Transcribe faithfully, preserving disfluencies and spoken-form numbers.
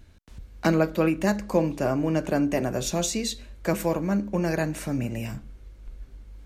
En l'actualitat compta amb una trentena de socis que formen una gran família.